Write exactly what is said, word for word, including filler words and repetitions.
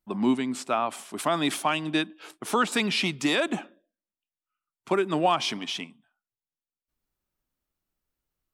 the moving stuff. We finally find it. The first thing she did, put it in the washing machine.